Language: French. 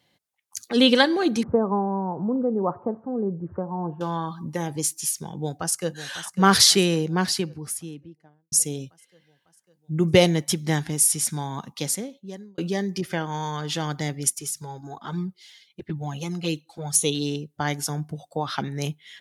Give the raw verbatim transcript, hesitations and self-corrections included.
Léegi lan mooy différent mun nga ñu wax quels sont les différents genres d'investissement bon parce que marché marché boursier bi quand même c'est du benn type d'investissement kese yan yan différents genres d'investissement moo am et puis bon yan ngay conseiller par exemple pour koo xam ne